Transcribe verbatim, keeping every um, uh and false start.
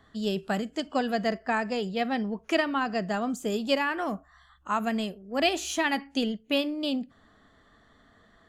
யை பறித்து கொள்வதற்காக எவன் உக்கிரமாக தவம் செய்கிறானோ அவனை ஒரே க்ஷணத்தில் பெண்ணின்